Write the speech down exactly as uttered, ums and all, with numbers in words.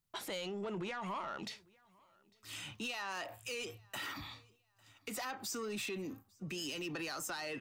nothing when we are harmed. Yeah, it... It absolutely shouldn't be anybody outside